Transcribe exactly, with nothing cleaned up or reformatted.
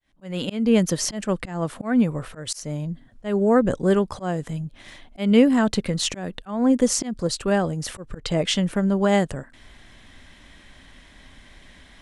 When the Indians of Central California were first seen, they wore but little clothing and knew how to construct only the simplest dwellings for protection from the weather.